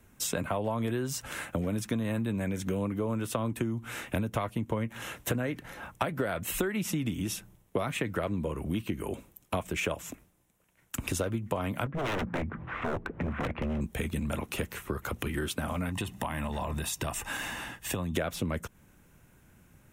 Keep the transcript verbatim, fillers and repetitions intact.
and how long it is and when it's going to end, and then it's going to go into song two and a talking point. Tonight, I grabbed thirty C Ds. Well, actually, I grabbed them about a week ago off the shelf because I've been buying, I've been on a big folk and Viking and pagan metal kick for a couple of years now, and I'm just buying a lot of this stuff, filling gaps in my